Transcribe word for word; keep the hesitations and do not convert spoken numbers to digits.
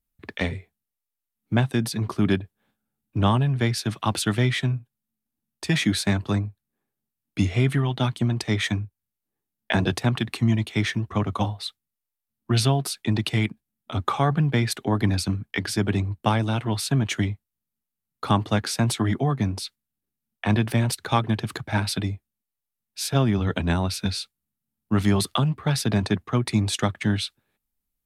A. Methods included non-invasive observation, tissue sampling, behavioral documentation, and attempted communication protocols. Results indicate a carbon-based organism exhibiting bilateral symmetry, complex sensory organs, and advanced cognitive capacity. Cellular analysis reveals unprecedented protein structures